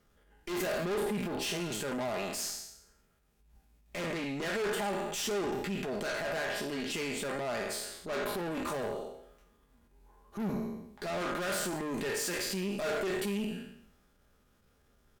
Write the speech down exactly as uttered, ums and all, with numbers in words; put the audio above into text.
is that most people change their minds. And they never count show people that have actually changed their minds, like Chloe Cole, who got her breasts removed at sixty, uh, fifty,